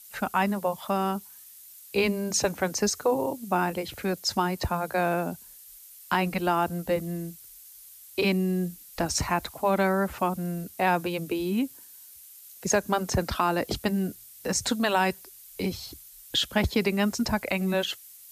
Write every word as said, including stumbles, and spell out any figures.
für eine Woche in San Francisco, weil ich für zwei Tage eingeladen bin in das Headquarter von Airbnb. Wie sagt man, Zentrale? Ich bin, es tut mir leid, ich spreche den ganzen Tag Englisch,